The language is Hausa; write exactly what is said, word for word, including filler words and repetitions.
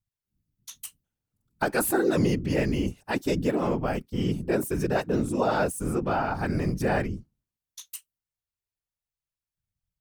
A ƙasar Namibia ne ake girmama baƙi don su ji daɗin zuwa su zuba hannun jari.